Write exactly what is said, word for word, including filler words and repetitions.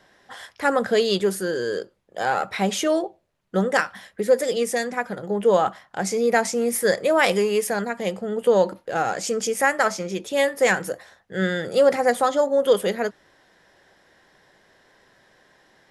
他们可以就是呃排休轮岗，比如说这个医生他可能工作呃星期一到星期四，另外一个医生他可以工作呃星期三到星期天这样子，嗯，因为他在双休工作，所以他的